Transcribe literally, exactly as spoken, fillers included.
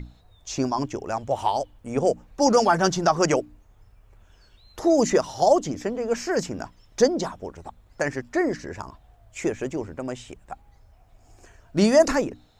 亲王酒量不好，以后不准晚上请他喝酒。吐血好几声这个事情呢，真假不知道，但是正史上啊，确实就是这么写的。李渊他也